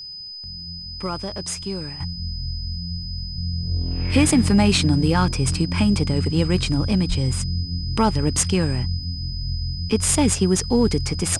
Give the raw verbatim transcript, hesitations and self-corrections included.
Brother Obscura. Here's information on the artist who painted over the original images, Brother Obscura. It says he was ordered to discard